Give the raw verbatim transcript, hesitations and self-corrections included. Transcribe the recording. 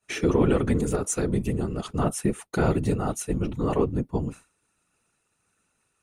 роль Организации Объединенных Наций в координации международной помощи.